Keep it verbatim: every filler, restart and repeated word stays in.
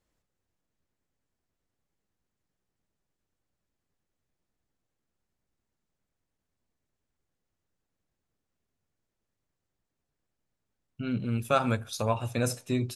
م- م، فاهمك بصراحة. في ناس كتير